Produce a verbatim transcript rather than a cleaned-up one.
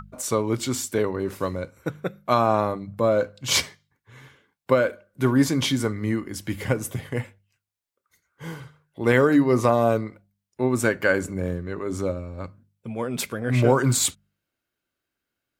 so let's just stay away from it. um, but she, but the reason she's a mute is because they, Larry was on, what was that guy's name? It was uh, the Morton Springer show. Morton Sp-